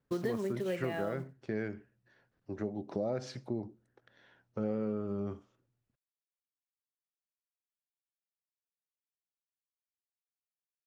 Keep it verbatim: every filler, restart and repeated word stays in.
Tudo é muito bastante legal. jogar, que é um jogo clássico. Ah,